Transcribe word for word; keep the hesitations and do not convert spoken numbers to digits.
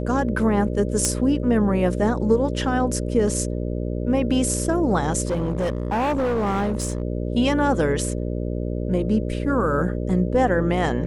God grant that the sweet memory of that little child's kiss may be so lasting that all their lives, he and others, may be purer and better men.